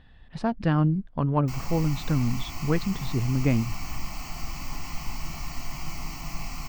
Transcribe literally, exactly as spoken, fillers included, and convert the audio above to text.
I sat down on one of the fallen stones, waiting to see him again.